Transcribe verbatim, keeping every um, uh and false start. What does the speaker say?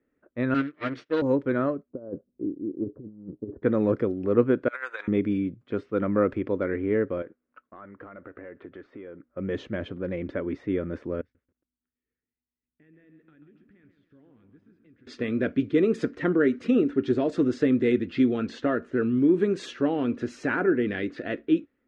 And I'm I'm still hoping out that it, it can it's gonna look a little bit better than maybe just the number of people that are here, but I'm kind of prepared to just see a, a mishmash of the names that we see on this list. And then uh, New Japan Strong. This is interesting that beginning September eighteenth, which is also the same day that G one starts, they're moving Strong to Saturday nights at eight